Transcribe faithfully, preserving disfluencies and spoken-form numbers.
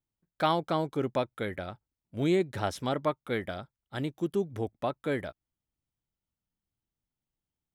कांव कांव करपाक कळटा, मुयेक घास मारपाक कळटा आनी कुतूक भोंकपाक कळटा.